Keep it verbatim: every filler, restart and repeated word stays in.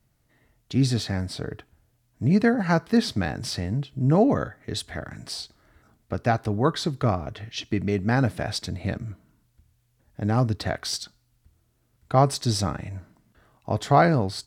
Jesus answered, Neither hath this man sinned, nor his parents, but that the works of God should be made manifest in him. And now the text. God's design. All trials